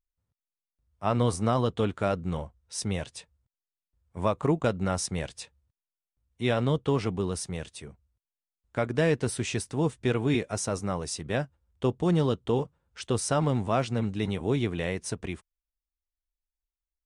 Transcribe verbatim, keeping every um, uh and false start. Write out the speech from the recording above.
Оно знало только одно — смерть. Вокруг одна смерть. И оно тоже было смертью. Когда это существо впервые осознало себя, то поняло то, что самым важным для него является привкус.